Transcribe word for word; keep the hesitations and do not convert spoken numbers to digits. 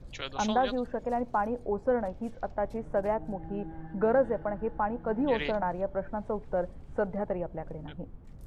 अंदाज येऊ शकेल आणि पाणी ओसरणं हीच आताची सगळ्यात मोठी गरज आहे. पण हे पाणी कधी ओसरणार या प्रश्नाचं उत्तर सध्या तरी आपल्याकडे नाही.